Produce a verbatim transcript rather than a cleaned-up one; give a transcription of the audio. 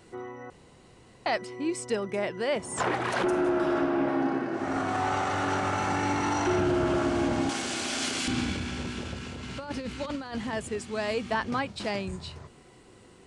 You still get this. But if one man has his way, that might change.